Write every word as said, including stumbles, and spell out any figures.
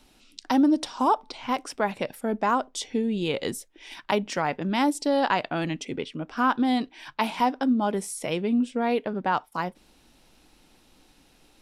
I'm in the top tax bracket for about two years. I drive a Mazda, I own a two-bedroom apartment, I have a modest savings rate of about five